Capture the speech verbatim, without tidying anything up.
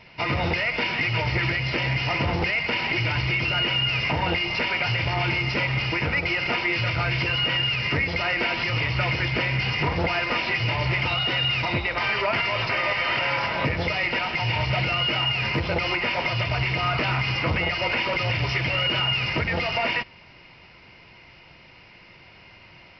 I roll it, we got the Rex, I roll it, we got the Sally, all in check, we got the ball in check, with the big ears and raise the consciousness, freestyle as you get up with it, rock while rushing for the outlet, and we never run from check, left side ya, I'm off the blaster, it's a no way you come up on the border, no me you come and go, don't push it further, when it's up on the